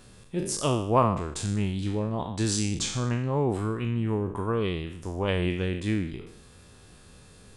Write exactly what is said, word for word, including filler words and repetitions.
It's a wonder to me you are not dizzy turning over in your grave the way they do you.